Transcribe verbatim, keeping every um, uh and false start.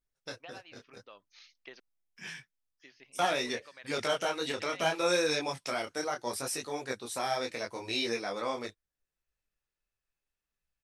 Ya la disfruto. Que es, sí, sí, ya ¿Sabes? Yo, pude comer yo tratando, yo carne. tratando de demostrarte la cosa así como que tú sabes, que la comida y la broma.